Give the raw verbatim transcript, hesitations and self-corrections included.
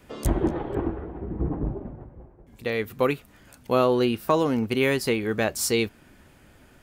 G'day everybody. Well, the following videos that you're about to see